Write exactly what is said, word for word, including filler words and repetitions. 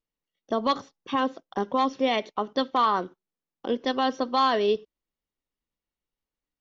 The fox pounced across the edge of the farm, only to find Safari.